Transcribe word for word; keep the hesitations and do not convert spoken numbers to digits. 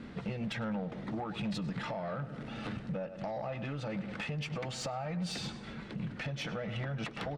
internal workings of the car, but all I do is I pinch both sides, you pinch it right here and just pull